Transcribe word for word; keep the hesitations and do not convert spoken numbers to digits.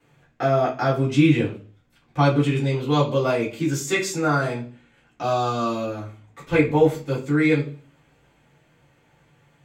uh, Avujija. Probably butchered his name as well, but like he's a six nine. Uh, could play both the three and